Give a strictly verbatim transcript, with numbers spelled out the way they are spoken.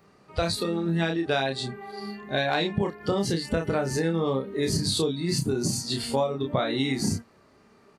está se tornando realidade. É, a importância de estar trazendo esses solistas de fora do país,